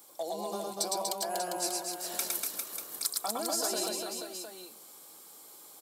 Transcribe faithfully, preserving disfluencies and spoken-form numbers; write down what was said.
on the dot, and I'm going to say